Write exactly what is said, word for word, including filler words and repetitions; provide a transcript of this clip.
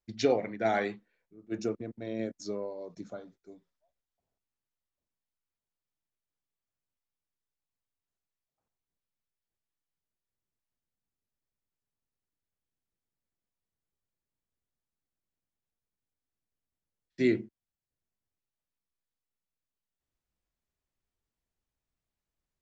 di giorni, dai, due giorni e mezzo, ti fai il tour. Sì,